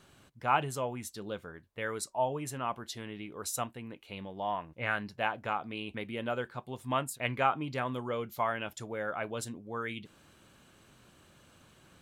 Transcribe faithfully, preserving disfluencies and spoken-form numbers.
God has always delivered. There was always an opportunity or something that came along. And that got me maybe another couple of months and got me down the road far enough to where I wasn't worried.